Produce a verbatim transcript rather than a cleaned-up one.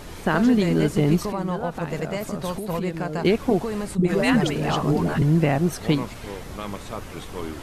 Sammenlignet danske ekoflyvninger under anden verdenskrig.